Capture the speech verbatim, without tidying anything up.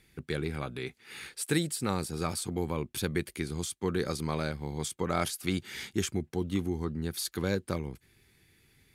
trpěli hlady. Strýc nás zásoboval přebytky z hospody a z malého hospodářství, jež mu podivuhodně vzkvétalo.